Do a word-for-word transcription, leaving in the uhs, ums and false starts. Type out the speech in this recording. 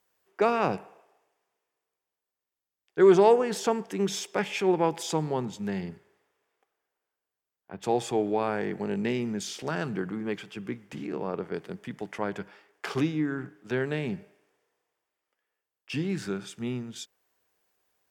God. There was always something special about someone's name. That's also why when a name is slandered, we make such a big deal out of it, and people try to clear their name. Jesus means